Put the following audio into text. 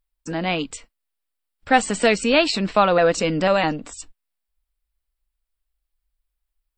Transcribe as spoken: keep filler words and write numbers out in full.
two thousand eight. Press Association follower at Indo Ents.